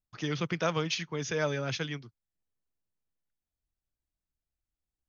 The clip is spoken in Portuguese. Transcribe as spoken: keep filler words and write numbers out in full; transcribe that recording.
Porque eu só pintava antes de conhecer ela e ela acha lindo.